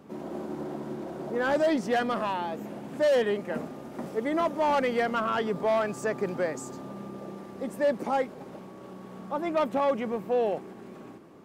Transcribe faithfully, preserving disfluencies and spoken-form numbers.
You know, these Yamahas, fair income. If you're not buying a Yamaha, you're buying second best. It's their patent. I think I've told you before,